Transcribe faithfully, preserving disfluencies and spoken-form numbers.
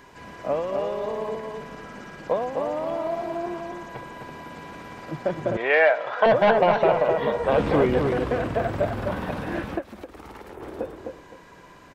Oh. Oh. Yeah. That's weird.